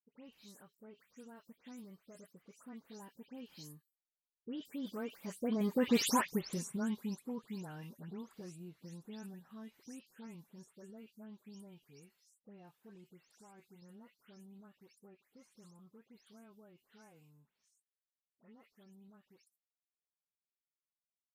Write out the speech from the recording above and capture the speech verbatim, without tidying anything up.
application of brakes throughout the train instead of the sequential application. E P brakes have been in British practice since nineteen forty-nine and also used in German high-speed trains since the late nineteen eighties. They are fully described in electro-pneumatic brake system on British Railway trains. Electro-pneumatic